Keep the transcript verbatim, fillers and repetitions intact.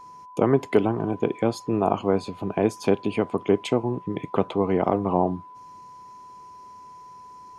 Damit gelang einer der ersten Nachweise von eiszeitlicher Vergletscherung im äquatorialen Raum.